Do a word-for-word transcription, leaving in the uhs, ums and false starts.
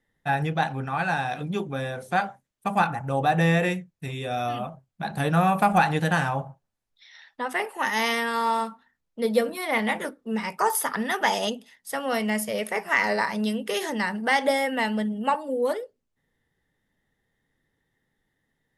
À, như bạn vừa nói là ứng dụng về phác phác họa bản đồ ba đê đi thì Ừ. ờ, bạn thấy nó phác họa như thế nào? Nó phát họa ờ, là giống như là nó được mã có sẵn đó bạn, xong rồi nó sẽ phát họa lại những cái hình ảnh ba đê mà mình mong muốn.